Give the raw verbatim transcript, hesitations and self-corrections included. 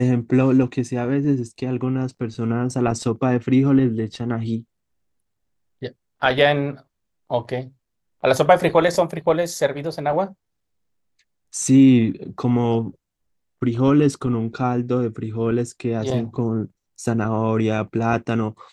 ejemplo, lo que sé a veces es que algunas personas a la sopa de frijoles le echan ají. Ya. Allá en... Ok. ¿A la sopa de frijoles son frijoles servidos en agua? Sí, como frijoles con un caldo de frijoles que hacen Ya. con zanahoria, plátano